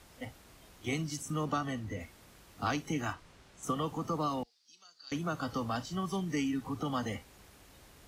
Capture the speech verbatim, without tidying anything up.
現実の場面で相手がその言葉を今か今かと待ち望んでいることまで